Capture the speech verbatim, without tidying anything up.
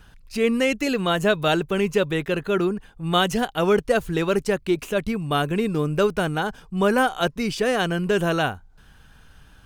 चेन्नईतील माझ्या बालपणीच्या बेकरकडून माझ्या आवडत्या फ्लेवरच्या केकसाठी मागणी नोंदवताना मला अतिशय आनंद झाला.